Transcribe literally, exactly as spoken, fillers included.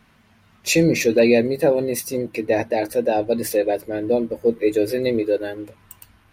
چه میشد اگر میتوانستیم که ده درصد اول ثروتمندان به خود اجازه نمیدادند